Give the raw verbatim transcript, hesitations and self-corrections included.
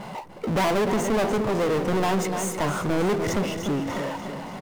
Dávejte si na to pozor, je ten náš vztah velmi křehký.